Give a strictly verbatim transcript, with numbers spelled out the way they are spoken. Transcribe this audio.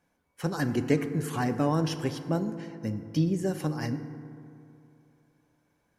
Von einem gedeckten Freibauern spricht man, wenn dieser von einem